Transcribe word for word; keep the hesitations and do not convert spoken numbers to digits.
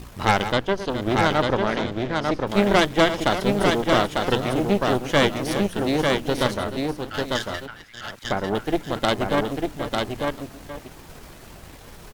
भारताच्या संविधानाप्रमाणे सिक्कीम राज्यात शासन राज्यात प्रतिनिधी लोकशाहीची संसदीय पद्धत असा सार्वत्रिक मताधिकार मताधिकार